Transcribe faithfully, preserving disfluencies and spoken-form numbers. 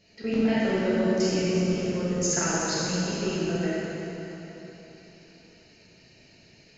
Dwi'n meddwl fy mod i yn mynd i fod yn sâl os o'n i 'di ddim yfed.